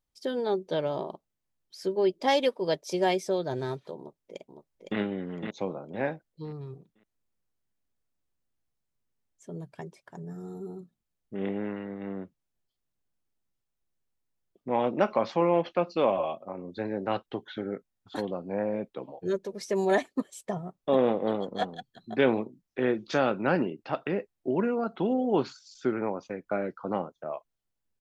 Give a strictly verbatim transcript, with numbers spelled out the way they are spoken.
人になったら、すごい体力が違いそうだなと思って、思って。うん、そうだね。うん。そんな感じかな。うーん。まあ、なんかその二つは、あの、全然納得する。そうだね、と思納得してもらいました。う。うんうんうん。でも、え、じゃあ何た、え、俺はどうするのが正解かなじゃあ。